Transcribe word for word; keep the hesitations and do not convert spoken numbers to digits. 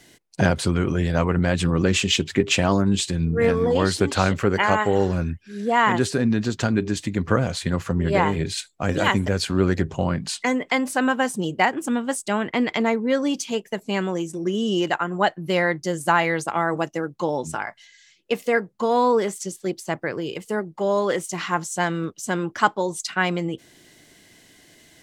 Absolutely. And I would imagine relationships get challenged and, and where's the time for the couple uh, and, yes. and just and just time to just decompress, you know, from your yes. days. I, yes. I think that's really good points. And and some of us need that and some of us don't. And, and I really take the family's lead on what their desires are, what their goals are. If their goal is to sleep separately, if their goal is to have some some couples time in the